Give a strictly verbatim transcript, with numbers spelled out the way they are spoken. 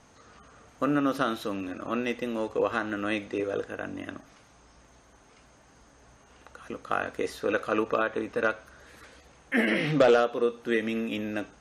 ඔන්න නොසන්සුන් වෙනවා. ඔන්න ඉතින් ඕක වහන්න නොඑක් දේවල් කරන්න යනවා. කළු කාය කෙස් වල කළු පාට විතරක් බලාපොරොත්තු වෙමින් ඉන්න